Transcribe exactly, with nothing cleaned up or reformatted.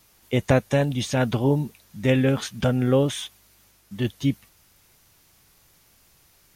est atteinte du syndrome d'Ehlers-Danlos de type.